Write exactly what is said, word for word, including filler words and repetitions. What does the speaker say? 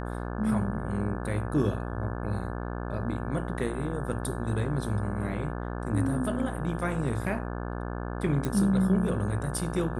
hỏng cái cửa hoặc là uh, bị mất cái vật dụng gì đấy mà dùng hàng ngày ấy, thì người ta vẫn lại đi vay người khác. Thì mình thực sự là không hiểu là người ta chi tiêu kiểu